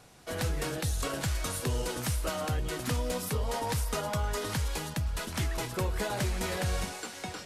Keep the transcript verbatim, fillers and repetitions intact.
Jeszcze zostań tu, zostań i pokochaj mnie.